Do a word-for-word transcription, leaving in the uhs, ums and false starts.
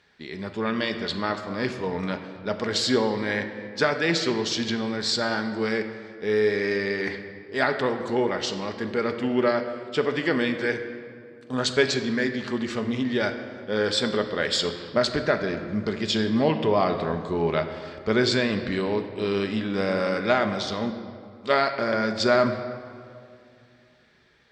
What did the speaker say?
E naturalmente smartphone e iPhone, la pressione, già adesso l'ossigeno nel sangue e, e altro ancora, insomma la temperatura, cioè praticamente una specie di medico di famiglia eh, sempre appresso. Ma aspettate, perché c'è molto altro ancora. Per esempio eh, il, l'Amazon ha eh, già